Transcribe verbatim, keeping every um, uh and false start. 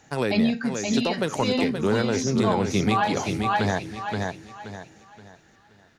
เลยเนี่ยจะต้องเป็นคนเก่งด้วยนั่นเลยซึ่งจริงๆบางทีไม่เกี่ยวนะฮะนะฮะนะฮะ